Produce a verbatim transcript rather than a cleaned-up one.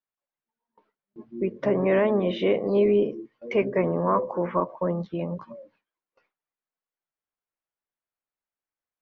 bitanyuranyije n ibiteganywa kuva ku ngingo